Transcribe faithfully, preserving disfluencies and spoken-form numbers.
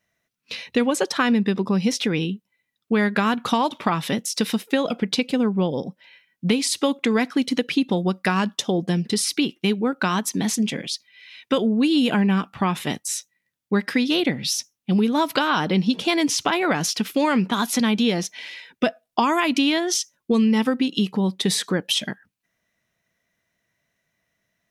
There was a time in biblical history where God called prophets to fulfill a particular role. They spoke directly to the people what God told them to speak. They were God's messengers. But we are not prophets. We're creators, and we love God, and He can inspire us to form thoughts and ideas. But our ideas will never be equal to Scripture.